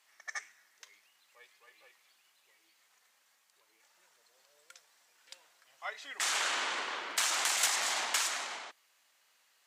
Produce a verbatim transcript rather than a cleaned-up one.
Wait, wait, wait. All right, shoot him.